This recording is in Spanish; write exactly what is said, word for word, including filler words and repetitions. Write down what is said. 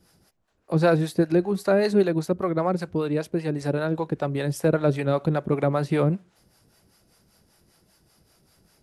O sea, si a usted le gusta eso y le gusta programar, se podría especializar en algo que también esté relacionado con la programación.